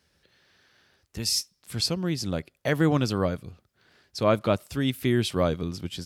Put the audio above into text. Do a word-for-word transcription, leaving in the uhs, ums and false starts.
There's, for some reason, like, everyone is a rival. So I've got three fierce rivals, which is